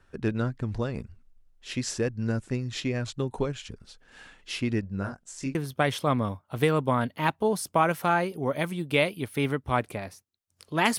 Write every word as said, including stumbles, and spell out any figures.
did not complain. She said nothing. She asked no questions. She did not see... by Shlomo, available on Apple, Spotify, wherever you get your favorite podcast. Last